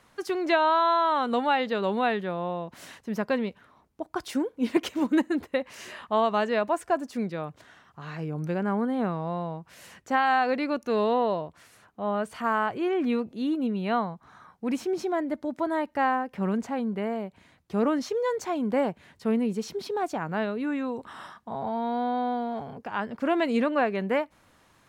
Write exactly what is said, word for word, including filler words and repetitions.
충전 너무 알죠, 너무 알죠. 지금 작가님이 뻑가충 이렇게 보내는데, 어 맞아요, 버스카드 충전. 아, 연배가 나오네요. 자, 그리고 또 어, 사일육이 님이요. 우리 심심한데 뽀뽀나 할까? 결혼 차인데, 결혼 십 년 차인데 저희는 이제 심심하지 않아요. 유유. 어, 그러니까, 그러면 이런 거 해야겠는데,